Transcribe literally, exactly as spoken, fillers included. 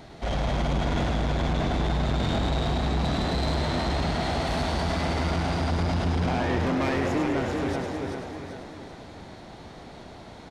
That is amazing.